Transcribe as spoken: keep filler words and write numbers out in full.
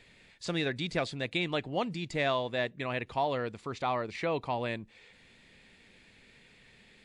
some of the other details from that game. Like one detail that, you know, I had a caller the first hour of the show call in.